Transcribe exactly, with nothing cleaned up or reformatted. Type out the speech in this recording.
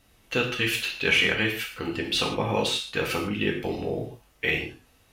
Später trifft der Sheriff an dem Sommerhaus der Familie Beaumont ein.